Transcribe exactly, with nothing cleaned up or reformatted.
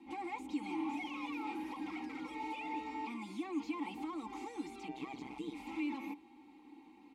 to rescue him. And the young Jedi follow clues to catch a thief.